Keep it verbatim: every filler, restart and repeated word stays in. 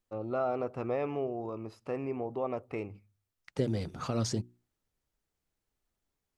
لا انا تمام ومستني موضوعنا التاني. تمام خلاص.